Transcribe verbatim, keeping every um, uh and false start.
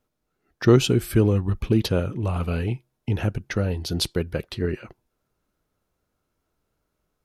Drosophila repleta larvae inhabit drains and spread bacteria.